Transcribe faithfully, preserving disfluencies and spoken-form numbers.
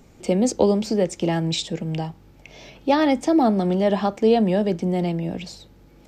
temiz olumsuz etkilenmiş durumda. Yani tam anlamıyla rahatlayamıyor ve dinlenemiyoruz.